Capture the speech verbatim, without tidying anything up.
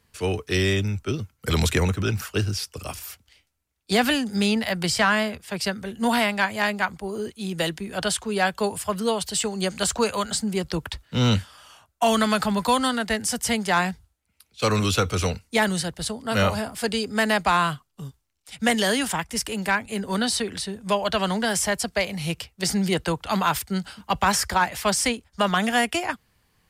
få en bøde, eller måske underkøbet en frihedsstraf. Jeg vil mene, at hvis jeg for eksempel... Nu har jeg engang, jeg har engang boet i Valby, og der skulle jeg gå fra Hvidovre Station hjem, der skulle jeg under sådan en viadukt. Mm. Og når man kommer gående under den, så tænkte jeg... Så er du en udsat person? Jeg er en udsat person, når jeg ja. går her, fordi man er bare... Man lavede jo faktisk engang en undersøgelse, hvor der var nogen, der havde sat sig bag en hæk ved sådan en viadukt om aftenen, og bare skreg for at se, hvor mange reagerer.